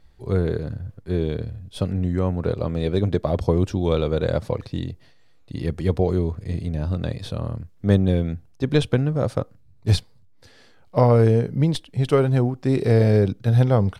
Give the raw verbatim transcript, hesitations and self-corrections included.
øh, øh, sådan nyere modeller, men jeg ved ikke, om det er bare prøveture, eller hvad det er, folk de, de jeg, jeg bor jo i nærheden af, så, men øh, det bliver spændende i hvert fald. Yes. Og øh, min historie den her uge, det er, den handler om